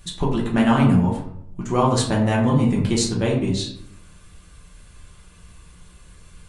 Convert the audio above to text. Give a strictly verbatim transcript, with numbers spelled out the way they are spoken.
There's public men I know of would rather spend their money than kiss the babies.